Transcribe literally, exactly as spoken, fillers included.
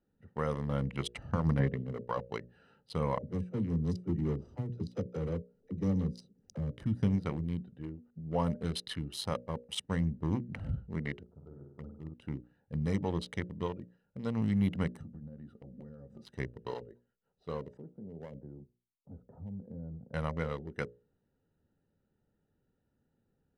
rather than just terminating it abruptly. So I'm going to show you in this video how to set that up. Again, it's uh, two things that we need to do. One is to set up Spring Boot. We need to Spring Boot to enable this capability, and then we need to make Kubernetes aware of this capability. So the first thing we want to do is come in, and I'm going to look at